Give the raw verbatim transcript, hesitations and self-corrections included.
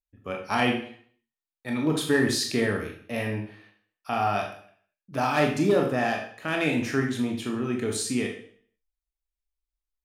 but I and it looks very scary. And uh, the idea of that kind of intrigues me to really go see it